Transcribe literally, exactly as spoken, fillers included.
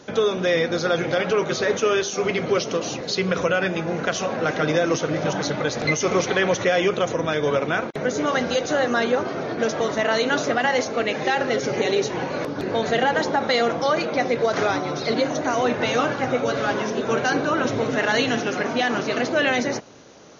Donde desde el Ayuntamiento lo que se ha hecho es subir impuestos sin mejorar en ningún caso la calidad de los servicios que se prestan. Nosotros creemos que hay otra forma de gobernar. El próximo veintiocho de mayo los ponferradinos se van a desconectar del socialismo. Ponferrada está peor hoy que hace cuatro años. El Viejo está hoy peor que hace cuatro años y por tanto los ponferradinos, los bercianos y el resto de leoneses